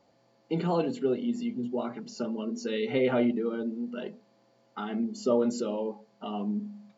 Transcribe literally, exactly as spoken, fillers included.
in college it's really easy. You can just walk up to someone and say, hey, how you doing? Like, I'm so-and-so. Um,